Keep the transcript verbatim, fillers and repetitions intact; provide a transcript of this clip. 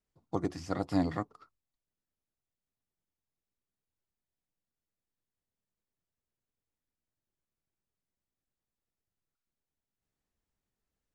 ¿Por qué te cerraste en el rock?